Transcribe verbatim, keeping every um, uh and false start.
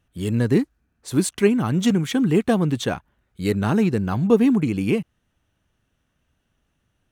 என்னது! Swiss train அஞ்சு நிமிஷம் லேட்டா வந்துச்சா! என்னால இத நம்பவே முடியலையே!